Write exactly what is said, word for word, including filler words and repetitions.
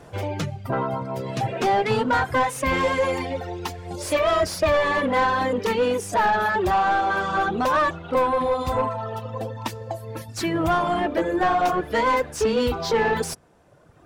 Terima kasih, share-share nanti salamatku. To our beloved teachers.